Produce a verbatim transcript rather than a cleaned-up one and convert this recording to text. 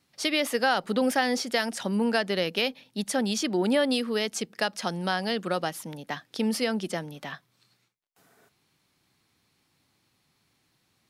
씨비에스가 부동산 시장 전문가들에게 이천이십오 년 이후의 집값 전망을 물어봤습니다. 김수영 기자입니다.